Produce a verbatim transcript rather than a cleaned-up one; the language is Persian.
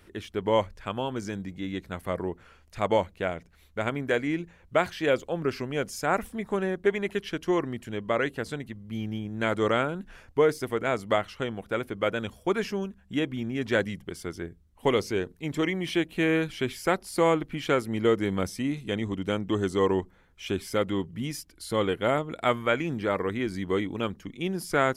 اشتباه تمام زندگی یک نفر رو تباه کرد. به همین دلیل بخشی از عمرش رو میاد صرف میکنه ببینه که چطور میتونه برای کسانی که بینی ندارن با استفاده از بخش‌های مختلف بدن خودشون یه بینی جدید بسازه. خلاصه اینطوری میشه که ششصد سال پیش از میلاد مسیح، یعنی حدوداً دو هزار و ششصد و بیست سال قبل، اولین جراحی زیبایی، اونم تو این سطح،